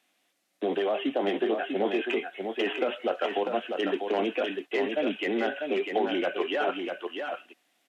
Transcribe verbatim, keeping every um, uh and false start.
donde básicamente lo que hacemos es que estas plataformas electrónicas entran y tienen una obligatoriedad, obligatoriedad